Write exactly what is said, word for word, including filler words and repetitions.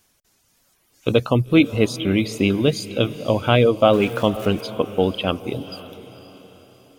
For the complete history, see List of Ohio Valley Conference football champions.